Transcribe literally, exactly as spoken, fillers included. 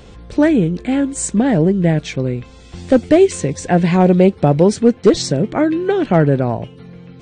playing and smiling naturally. The basics of how to make bubbles with dish soap are not hard at all.